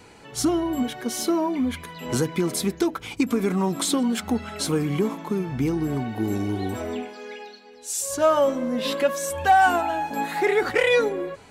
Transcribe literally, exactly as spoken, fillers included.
«Солнышко, солнышко!» – запел цветок и повернул к солнышку свою легкую белую голову. «Солнышко встало! Хрю-хрю!»